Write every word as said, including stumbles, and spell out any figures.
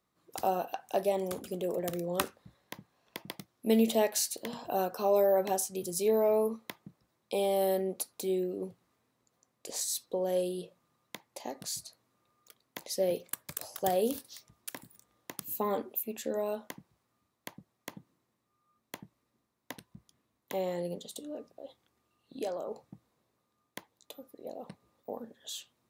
Uh, again, you can do it whatever you want. Menu text, uh, color opacity to zero, and do display text. Say play. Font Futura. And you can just do like a yellow, darker yellow, orange.